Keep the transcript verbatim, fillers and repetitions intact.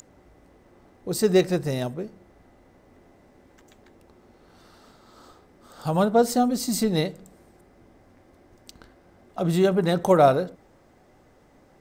उसे देख लेते हैं। यहाँ पे हमारे पास यहाँ पे सीसी ने अभी जो यहाँ पे नया कोड आ रहा है